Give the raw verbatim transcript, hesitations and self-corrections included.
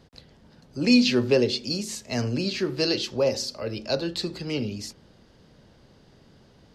Leisure Village East and Leisure Village West are the other two communities.